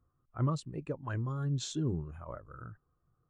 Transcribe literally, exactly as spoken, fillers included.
I must make up my mind soon, however.